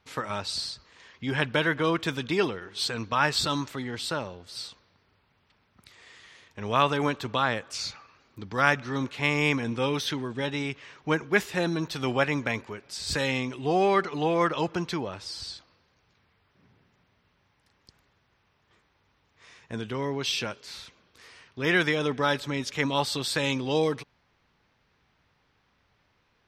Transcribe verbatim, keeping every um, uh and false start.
for us, you had better go to the dealers and buy some for yourselves." And while they went to buy it, the bridegroom came, and those who were ready went with him into the wedding banquet, saying, "Lord, Lord, open to us." And the door was shut. Later the other bridesmaids came also, saying, "Lord,